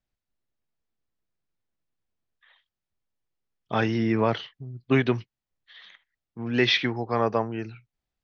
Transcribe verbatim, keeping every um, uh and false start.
Ay var. Duydum. Leş gibi kokan adam gelir.